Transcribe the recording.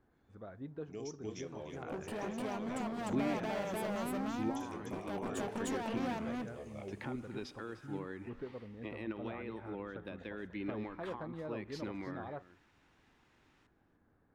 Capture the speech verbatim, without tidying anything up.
بقى دي الداشبورد اللي to come to this earth, Lord, in a way, Lord, that there would be no more conflicts, no more